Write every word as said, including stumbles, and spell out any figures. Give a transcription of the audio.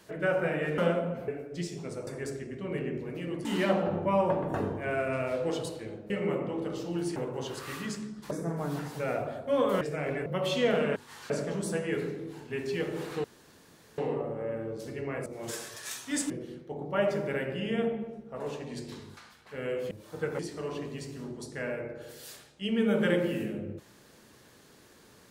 Когда-то я десять назад резкие бетоны или планируют. И я покупал э, бошевские. Фирма доктор Шульц, вот бошевский диск. Это нормально. Да. Ну, не знаю, вообще, я скажу совет для тех, кто э, занимается дисками. Покупайте дорогие, хорошие диски. Э, вот это хорошие диски выпускают. Именно дорогие.